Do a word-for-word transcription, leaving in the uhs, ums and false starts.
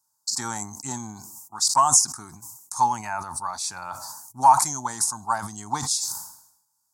doing in response to Putin, pulling out of Russia, walking away from revenue, which